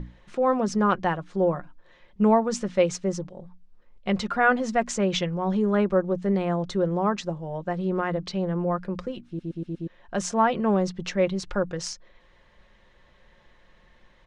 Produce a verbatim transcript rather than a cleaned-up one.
Form was not that of Flora, nor was the face visible, and to crown his vexation while he labored with the nail to enlarge the hole that he might obtain a more complete view, a slight noise betrayed his purpose.